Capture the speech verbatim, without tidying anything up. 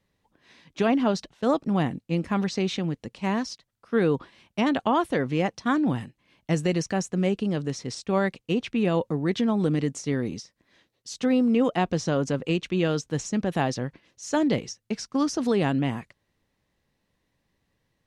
Join host Philip Nguyen in conversation with the cast, crew, and author Viet Thanh Nguyen as they discuss the making of this historic H B O original limited series. Stream new episodes of H B O's The Sympathizer Sundays exclusively on Mac.